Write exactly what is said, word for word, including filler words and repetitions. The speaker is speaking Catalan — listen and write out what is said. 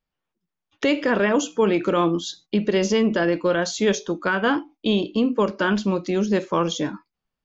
Té carreus policroms i presenta decoració estucada i importants motius de forja.